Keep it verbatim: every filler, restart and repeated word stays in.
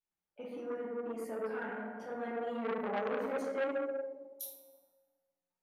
If you would be so kind to lend me your volume for today.